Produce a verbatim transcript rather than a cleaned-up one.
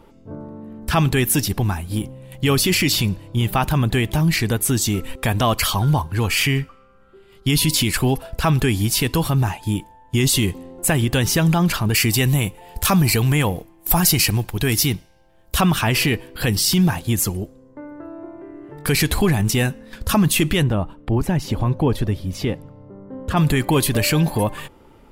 他们对自己不满意，有些事情引发他们对当时的自己感到长往若失。也许起初他们对一切都很满意，也许在一段相当长的时间内，他们仍没有发现什么不对劲，他们还是很心满意足。可是突然间，他们却变得不再喜欢过去的一切，他们对过去的生活